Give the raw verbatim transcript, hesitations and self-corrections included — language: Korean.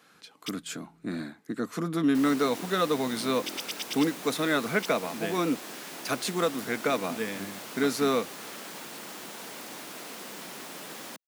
그렇죠. 예. 그러니까 쿠르드 민병대가 혹여라도 거기서 독립국가 선언이라도 할까 봐 네. 혹은 자치구라도 될까 봐. 네. 그래서